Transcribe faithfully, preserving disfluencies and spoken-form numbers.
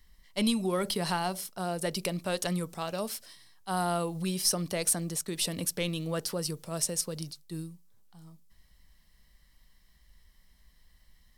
any work you have uh, that you can put and you're proud of, uh, with some text and description explaining what was your process, what did you do.